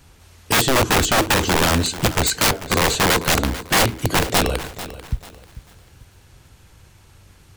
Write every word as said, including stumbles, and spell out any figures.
És inofensiu pels humans i pescat per la seva carn, pell i cartílag.